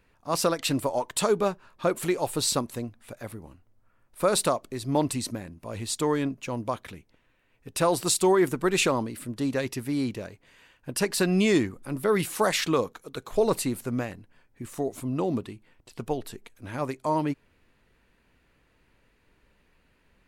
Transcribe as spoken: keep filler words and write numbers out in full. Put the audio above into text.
Our selection for October hopefully offers something for everyone. First up is Monty's Men by historian John Buckley. It tells the story of the British Army from D-Day to V E Day and takes a new and very fresh look at the quality of the men who fought from Normandy to the Baltic and how the army